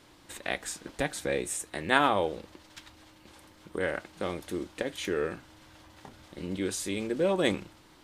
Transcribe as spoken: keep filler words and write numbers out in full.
X text face, and now we're going to texture, and you're seeing the building.